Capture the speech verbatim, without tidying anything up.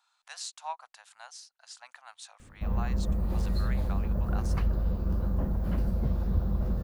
This talkativeness, as Lincoln himself realized, was a very valuable asset.